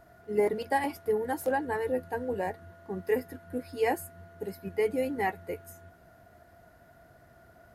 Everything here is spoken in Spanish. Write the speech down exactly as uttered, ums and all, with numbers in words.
La ermita es de una sola nave rectangular, con tres crujías, presbiterio y nártex.